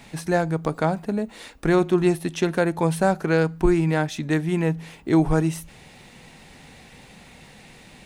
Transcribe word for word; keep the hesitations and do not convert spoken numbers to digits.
se leagă păcatele, preotul este cel care consacră pâinea și devine Euharist.